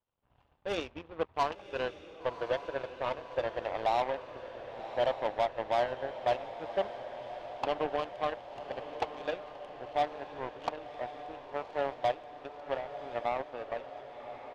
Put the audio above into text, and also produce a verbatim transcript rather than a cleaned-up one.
Hey, these are the parts that are from Directed Electronics that are going to allow us to set up a, a wireless lighting system. Number one part is going to be the relay. We're probably going to do a relay, a relay purple light. This is what actually allows the light